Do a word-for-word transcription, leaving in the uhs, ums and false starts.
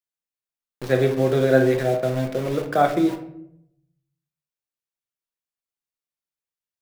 जैसे अभी फोटो वगैरह देख रहा था मैं, तो मतलब काफ़ी